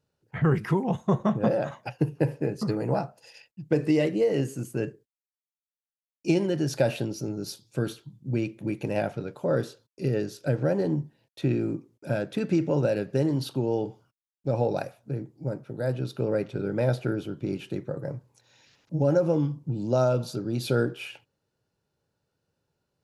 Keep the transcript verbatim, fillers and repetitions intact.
Very cool. Yeah, it's doing well. But the idea is, is that in the discussions in this first week, week and a half of the course, is I've run into uh, two people that have been in school the whole life. They went from graduate school right to their master's or PhD program. One of them loves the research,